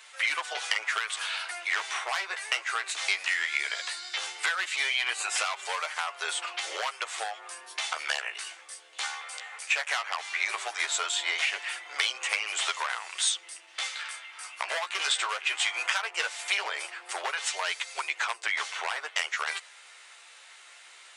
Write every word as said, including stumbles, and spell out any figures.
beautiful entrance, your private entrance into your unit. Very few units in South Florida have this wonderful amenity. Check out how beautiful the association maintains the grounds. I'm walking this direction so you can kind of get a feeling for what it's like when you come through your private entrance